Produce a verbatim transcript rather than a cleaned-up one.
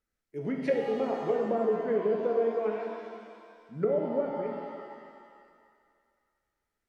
If we take them out, what about the dream? That stuff ain't going to happen. No weapon